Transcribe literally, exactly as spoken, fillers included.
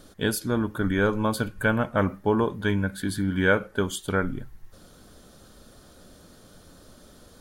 Es la localidad más cercana al polo de inaccesibilidad de Australia.